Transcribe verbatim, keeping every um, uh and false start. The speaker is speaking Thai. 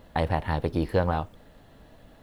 iPad หายไปกี่เครื่องแล้ว